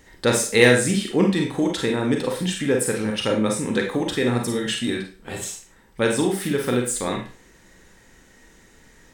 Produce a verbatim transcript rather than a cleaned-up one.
dass er sich und den Co-Trainer mit auf den Spielerzettel hat schreiben lassen und der Co-Trainer hat sogar gespielt. Was? Weil so viele verletzt waren.